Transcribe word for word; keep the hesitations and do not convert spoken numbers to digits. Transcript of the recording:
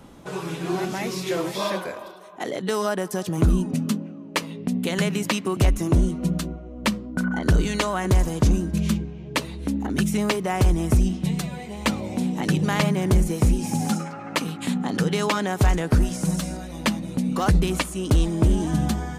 Maestro Sugar. I let the water touch my knee. Can't let these people get to me. I know you know I never drink. I'm mixing with that N S E. I need my enemies to cease. I know they wanna find a crease. God they see in me.